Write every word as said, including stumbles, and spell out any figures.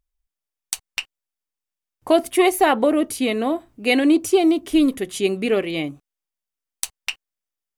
Koth chwe saa aboro otieno, geno nitie ni kiny to chieng' biro rieny